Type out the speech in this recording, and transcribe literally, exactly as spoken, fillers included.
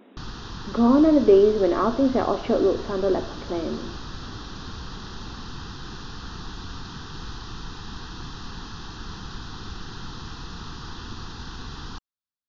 Gone are the days when outings at Orchard Road sounded like a plan.